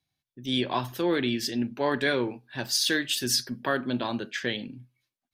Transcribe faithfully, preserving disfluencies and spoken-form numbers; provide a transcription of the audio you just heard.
The authorities in Bordeaux have searched his compartment on the train.